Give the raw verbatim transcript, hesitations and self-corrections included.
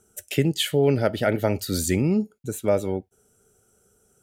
Kind schon habe ich angefangen zu singen. Das war so